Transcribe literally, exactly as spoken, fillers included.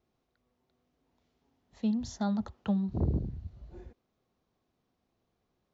фильм санктум